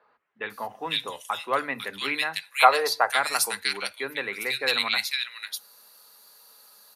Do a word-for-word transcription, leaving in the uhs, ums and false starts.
Del conjunto, actualmente en ruinas, cabe destacar la configuración de la iglesia del monasterio.